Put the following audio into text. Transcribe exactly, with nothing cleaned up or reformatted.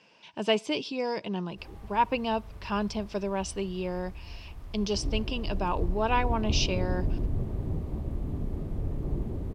As I sit here and I'm like wrapping up content for the rest of the year and just thinking about what I want to share,